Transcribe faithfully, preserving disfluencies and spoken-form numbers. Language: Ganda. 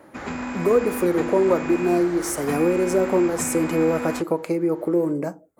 Godfrey Lukongo Abinaisa yaweerezaako nga ssentebe w'akakiiko k'ebyokulonda